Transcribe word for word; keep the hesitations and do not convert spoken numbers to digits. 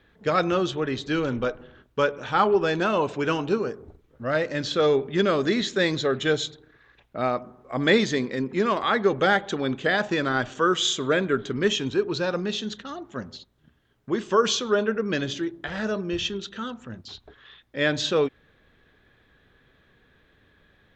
God knows what he's doing, but but how will they know if we don't do it, right? And so, you know, these things are just uh, amazing. And, you know, I go back to when Kathy and I first surrendered to missions. It was at a missions conference. We first surrendered to ministry at a missions conference. And so